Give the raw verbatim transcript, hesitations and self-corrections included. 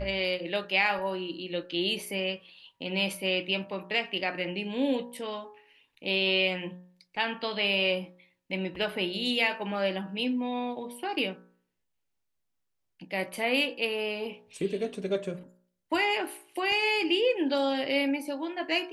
eh, lo que hago y, y lo que hice en ese tiempo en práctica. Aprendí mucho, eh, tanto de, de mi profe guía como de los mismos usuarios. ¿Cachai? Eh, Sí, te cacho, te cacho. fue, fue lindo. Eh, mi segunda práctica